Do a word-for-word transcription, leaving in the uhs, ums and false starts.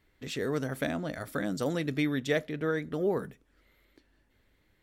to share with our family, our friends, only to be rejected or ignored.